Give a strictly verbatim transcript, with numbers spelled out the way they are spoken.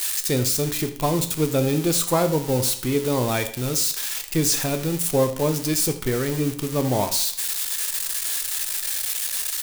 instant he pounced with an indescribable speed and lightness, his head and forepaws disappearing into the moss.